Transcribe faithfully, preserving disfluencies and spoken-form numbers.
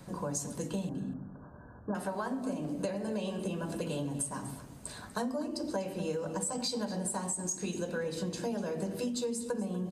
the course of the game. Now, for one thing, they're in the main theme of the game itself. I'm going to play for you a section of an Assassin's Creed Liberation trailer that features the main